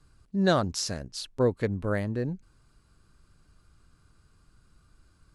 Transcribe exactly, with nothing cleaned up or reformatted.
Nonsense, broke in Brandon.